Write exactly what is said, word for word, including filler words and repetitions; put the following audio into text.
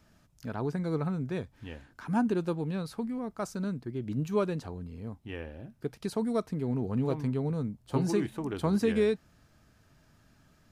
라고 생각을 하는데 예. 가만 들여다보면 석유와 가스는 되게 민주화된 자원이에요. 예. 그러니까 특히 석유 같은 경우는 원유 같은 경우는 전, 세, 있어, 전 세계에 예.